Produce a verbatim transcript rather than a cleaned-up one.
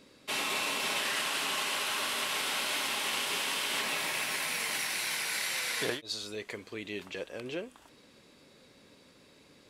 This is the completed jet engine.